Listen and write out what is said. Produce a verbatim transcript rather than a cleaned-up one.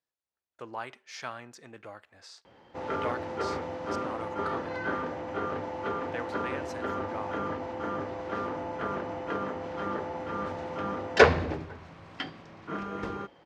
The light shines in the darkness. The darkness does not overcome it. There was a man sent from God.